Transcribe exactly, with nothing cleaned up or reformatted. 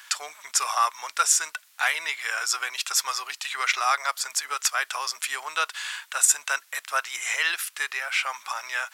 getrunken zu haben. Und das sind einige. Also wenn ich das mal so richtig überschlagen habe, sind es über zweitausendvierhundert. Das sind dann etwa die Hälfte der Champagner,